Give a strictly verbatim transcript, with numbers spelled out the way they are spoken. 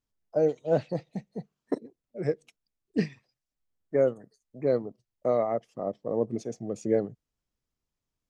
أيوه عرفت. جامد، جامد. آه عارفه، عارفه، أنا برضه ناسي اسمه بس جامد.